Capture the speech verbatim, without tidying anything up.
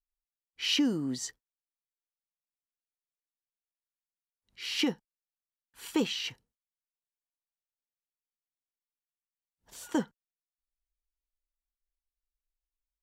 shoes. Sh, fish. Th,